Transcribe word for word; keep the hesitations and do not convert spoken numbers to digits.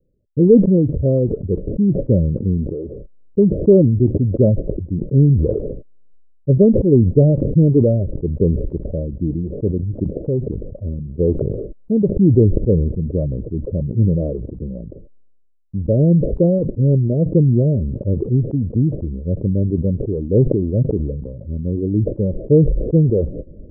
Originally called the Keystone Angels, they shortened to suggest the Angels. Eventually, Jack handed off the bass guitar duties so that he could focus on vocals, and a few bass players and drummers would come in and out of the band. Bon Scott and Malcolm Young of A C D C recommended them to a local record label, and they released their first single,